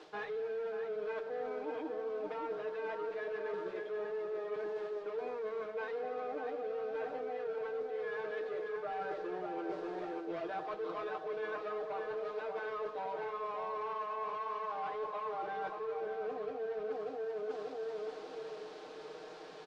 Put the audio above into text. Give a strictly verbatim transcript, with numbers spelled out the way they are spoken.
فإنكم بعد ذلك لميتون ثم إنكم يوم القيامة تبعثون ولقد خلقنا فوقكم سبع طرائق وما كنا